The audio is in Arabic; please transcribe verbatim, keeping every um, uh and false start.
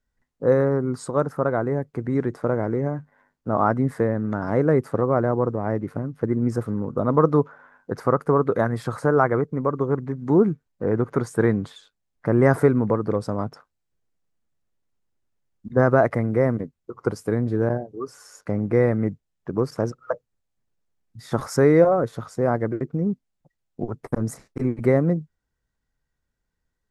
آه، الصغير يتفرج عليها، الكبير يتفرج عليها، لو قاعدين في مع عيلة يتفرجوا عليها برضو عادي، فاهم؟ فدي الميزة في الموضوع. انا برضو اتفرجت برضو يعني، الشخصية اللي عجبتني برضو غير ديدبول آه، دكتور سترينج. كان ليها فيلم برضو لو سمعته. ده بقى كان جامد، دكتور سترينج ده بص كان جامد. بص عايز اقول لك، الشخصية الشخصية عجبتني، والتمثيل جامد.